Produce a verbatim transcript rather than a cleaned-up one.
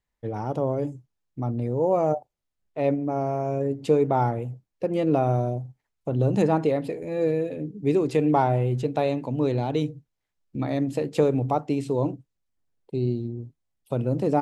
Bài lá thôi. Mà nếu ờ, em ờ, chơi bài, tất nhiên là phần lớn thời gian thì em sẽ, ví dụ trên bài trên tay em có mười lá đi, mà em sẽ chơi một party xuống, thì phần lớn thời gian